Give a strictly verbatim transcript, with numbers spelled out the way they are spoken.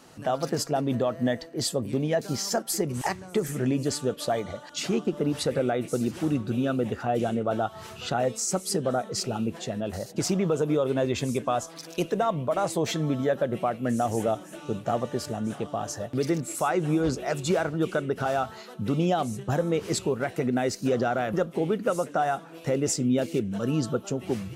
Dawat Islami dot net इस वक्त दुनिया की सबसे एक्टिव रिलीजियस वेबसाइट है। छः के करीब सैटेलाइट पर यह पूरी दुनिया में दिखाया जाने वाला शायद सबसे बड़ा इस्लामिक चैनल है। किसी भी मजहबी ऑर्गेनाइजेशन के पास इतना बड़ा सोशल मीडिया का डिपार्टमेंट ना होगा तो दावत इस्लामी के पास है। With in five years F G are ने जो कर दिखाया, दुनिया भर में इसको रिकग्नाइज किया जा रहा है। जब कोविड का वक्त आया, थैलेसीमिया के मरीज बच्चों को